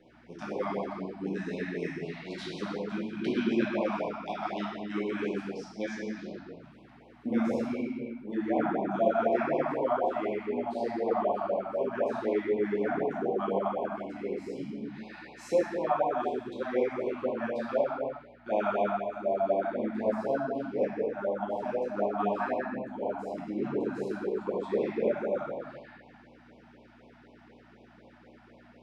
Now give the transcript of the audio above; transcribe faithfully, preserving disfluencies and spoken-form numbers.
on est tout à améliorer les expressions. Merci, William, pour la dernière fois que j'ai commencé à faire William pour l'organiser ici. Cette fois-là, je voudrais reconnaître une personne qui était dans mon fait dans la scène de ce projet.